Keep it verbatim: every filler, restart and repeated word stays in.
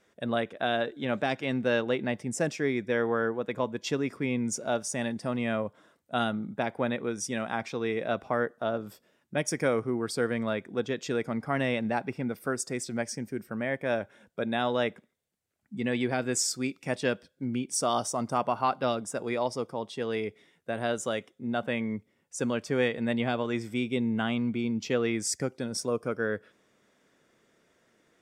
And like, uh, you know, back in the late nineteenth century, there were what they called the Chili Queens of San Antonio, um, back when it was, you know, actually a part of Mexico, who were serving like legit chile con carne. And that became the first taste of Mexican food for America. But now, like, you know, you have this sweet ketchup meat sauce on top of hot dogs that we also call chili that has like nothing similar to it. And then you have all these vegan nine bean chilies cooked in a slow cooker.